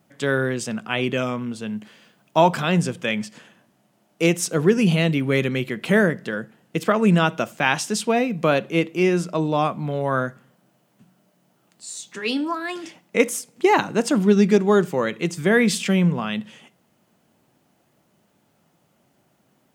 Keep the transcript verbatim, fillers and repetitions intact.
characters and items and all kinds of things. It's a really handy way to make your character. It's probably not the fastest way, but it is a lot more streamlined. It's, yeah, that's a really good word for it. It's very streamlined.